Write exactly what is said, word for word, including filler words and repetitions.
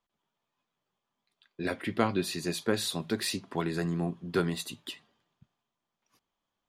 La plupart de ces espèces sont toxiques pour les animaux domestiques.